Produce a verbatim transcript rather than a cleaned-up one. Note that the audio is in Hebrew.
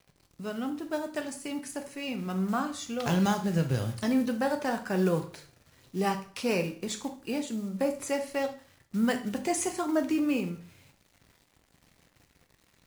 ואני לא מדברת על לשים כספים, ממש לא. על מה את מדברת? אני מדברת על הקלות, להקל. יש, יש בית ספר, בתי ספר מדהימים.